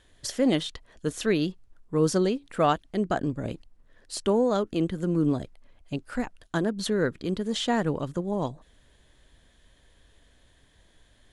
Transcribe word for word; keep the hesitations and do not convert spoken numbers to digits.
Finished, the three, Rosalie, Trot, and Button-Bright, stole out into the moonlight and crept unobserved into the shadow of the wall.